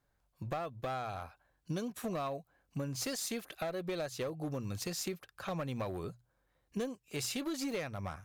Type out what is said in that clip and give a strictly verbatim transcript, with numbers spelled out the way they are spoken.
बाब्बा, नों फुङाव मोनसे शिफ्ट आरो बेलासियाव गुबुन मोनसे शिफ्ट खामानि मावो। नों एसेबो जिराया नामा?